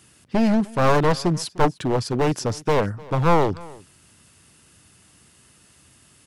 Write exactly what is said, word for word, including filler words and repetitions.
He who followed us and spoke to us awaits us there, behold.